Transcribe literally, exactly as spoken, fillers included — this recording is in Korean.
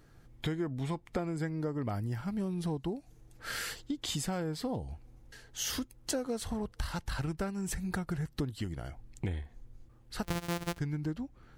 되게 무섭다는 생각을 많이 하면서도 이 기사에서 숫자가 서로 다 다르다는 생각을 했던 기억이 나요. 네. 사 됐는데도